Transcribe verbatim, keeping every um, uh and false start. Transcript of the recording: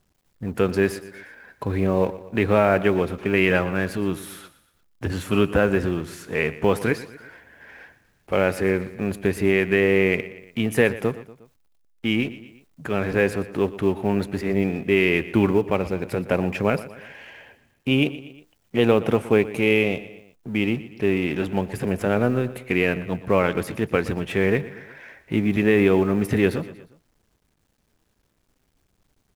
Entonces cogió, dijo a Yogoso que le diera una de sus, de sus frutas, de sus eh, postres, para hacer una especie de inserto y gracias a eso tu- obtuvo como una especie de, de turbo para sa- saltar mucho más. Y el otro fue que Viri, le- los monjes también están hablando de que querían comprobar algo así que le parece muy chévere. Y Viri le dio uno misterioso.